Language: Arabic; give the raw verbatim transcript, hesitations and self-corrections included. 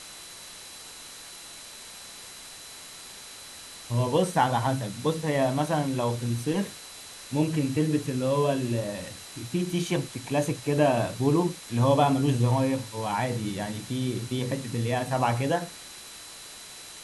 هو بص على حسب. بص هي مثلا لو في الصيف ممكن تلبس اللي هو ال... في تي شيرت كلاسيك كده بولو، اللي هو بقى ملوش زراير، هو عادي يعني، في في حته اللي هي سبعه كده.